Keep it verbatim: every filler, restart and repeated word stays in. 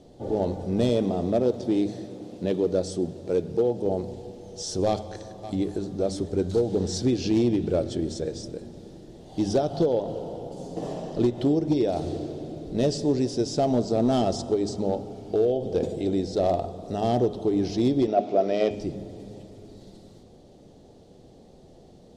Bogom nema mrtvih, nego da su pred Bogom svak, da su pred Bogom svi živi, braćo i sestre. I zato liturgija ne služi se samo za nas koji smo ovde ili za narod koji živi na planeti,